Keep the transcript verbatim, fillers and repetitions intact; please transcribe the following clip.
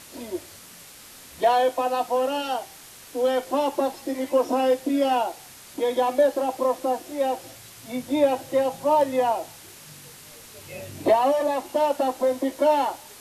για επαναφορά του ΕΦΑΠΑ στην εικοσαετία και για μέτρα προστασίας, υγείας και ασφάλειας. Για όλα αυτά τα αφεντικά